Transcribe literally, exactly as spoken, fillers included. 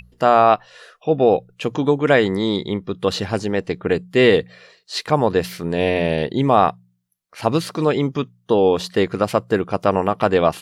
たほぼ直後ぐらいにインプットし始めてくれて、しかもですね、今、サブスクのインプットをしてくださってる方の中では